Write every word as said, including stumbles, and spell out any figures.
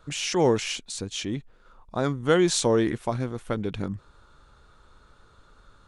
"Sure," said she. "I am very sorry if I have offended him."